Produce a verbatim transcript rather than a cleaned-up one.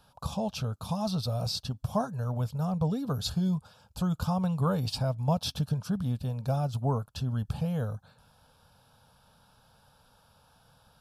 culture causes us to partner with non-believers who, through common grace, have much to contribute in God's work to repair